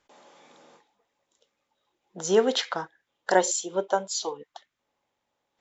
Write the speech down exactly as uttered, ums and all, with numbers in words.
девочка красиво танцует